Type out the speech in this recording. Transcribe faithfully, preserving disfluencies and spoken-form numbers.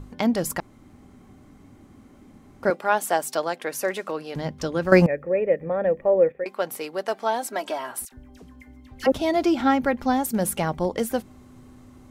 endoscopic microprocessed electrosurgical unit delivering a graded monopolar frequency with a plasma gas. The Kennedy Hybrid Plasma Scalpel is the